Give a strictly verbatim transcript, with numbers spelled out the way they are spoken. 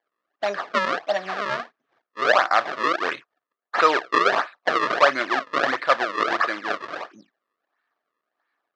Thanks for letting me know. Yeah, absolutely. So in this segment, we want to cover words and words.